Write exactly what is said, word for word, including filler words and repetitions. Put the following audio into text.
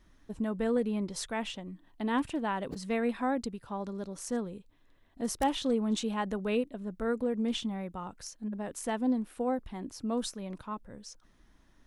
with nobility and discretion, and after that it was very hard to be called a little silly, especially when she had the weight of the burglared missionary box and about seven and fourpence, mostly in coppers.